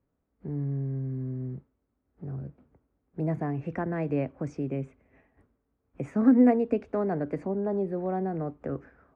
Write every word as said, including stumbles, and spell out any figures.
うーん皆さん引かないでほしいです。えそんなに適当なのって、そんなにズボラなのって